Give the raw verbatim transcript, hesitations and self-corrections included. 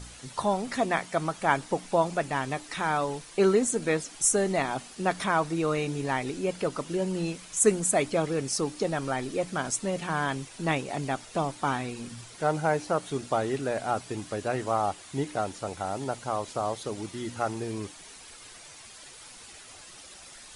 ของคณะกรรมการปกป้องบรรดานักข่าว Elizabeth Sernath นักข่าว วี โอ เอ มีรายละเอียดเกี่ยวกับเรื่องนี้ซึ่งใส่เจริญสุขจะนำรายละเอียดมาเสนอทานในอันดับต่อไปการหายทราบสูญไปและอาจเป็นไปได้ว่ามีการสังหารนักข่าวสาวซาอุดีท่านหนึ่ง